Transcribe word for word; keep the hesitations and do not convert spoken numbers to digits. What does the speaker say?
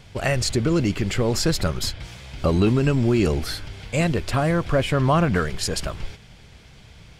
and stability control systems, aluminum wheels, and a tire pressure monitoring system.